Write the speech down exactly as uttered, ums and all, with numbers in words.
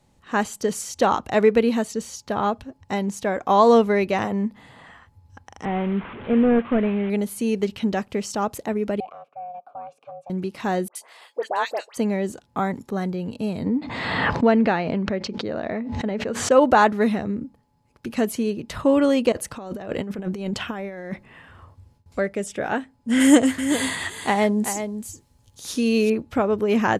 has to stop. Everybody has to stop and start all over again. And in the recording, you're going to see the conductor stops everybody and because the backup singers aren't blending in, one guy in particular, and I feel so bad for him because he totally gets called out in front of the entire orchestra and and he probably had